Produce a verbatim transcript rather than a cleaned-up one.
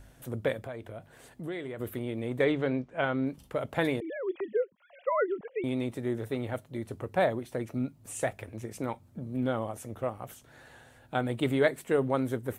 for the bit of paper. Really everything you need. They even um, put a penny in. You need to do the thing you have to do to prepare, which takes seconds. It's not no arts and crafts. And they give you extra ones of the